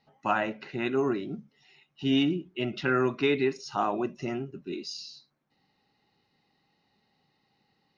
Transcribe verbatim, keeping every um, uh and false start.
By Caroline, he interrogated her within the base.